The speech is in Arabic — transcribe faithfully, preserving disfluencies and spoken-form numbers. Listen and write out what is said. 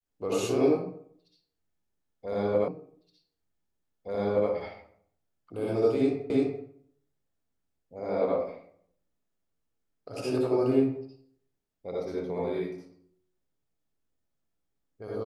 برشلونة. آه آه ريال مدريد. آه أتلتيكو مدريد. أتلتيكو مدريد. يلا